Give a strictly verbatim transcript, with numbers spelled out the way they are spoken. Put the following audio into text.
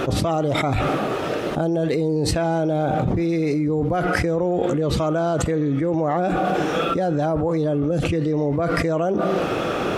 الصالحة أن الإنسان في يبكر لصلاة الجمعة، يذهب إلى المسجد مبكرا